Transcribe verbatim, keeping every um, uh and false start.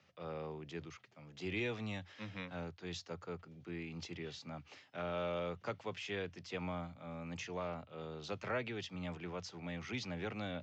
э, у дедушки там в деревне. Uh-huh. Э, то есть так как бы интересно. Э, как вообще эта тема э, начала э, затрагивать меня, вливаться в мою жизнь? Наверное,